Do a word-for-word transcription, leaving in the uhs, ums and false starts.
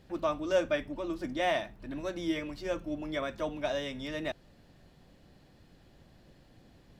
กูตอนกูเลิกไปกูก็รู้สึกแย่แต่มันก็ดีเองมึงเชื่อกูมึงอย่ามาจมกับอะไรอย่างนี้เลยเนี่ย